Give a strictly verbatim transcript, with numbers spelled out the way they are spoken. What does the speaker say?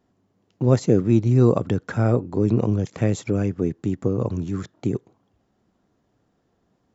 watch a video of the car going on a test drive with people on YouTube